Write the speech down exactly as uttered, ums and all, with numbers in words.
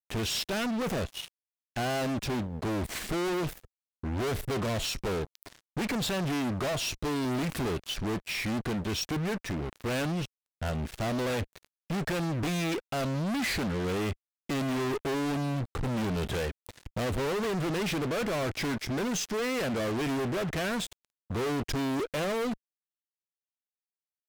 to stand with us and to go forth with the gospel. We can send you gospel leaflets which you can distribute to your friends and family. You can be a missionary in your own community. Now, for all the information about our church ministry and our radio broadcast, go to L